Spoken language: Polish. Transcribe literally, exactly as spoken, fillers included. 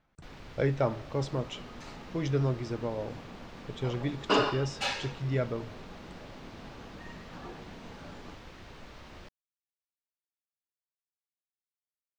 Ej tam, kosmacz, pójdź do nogi, zawołał. Chociaż wilk czy pies, czy ki diabeł.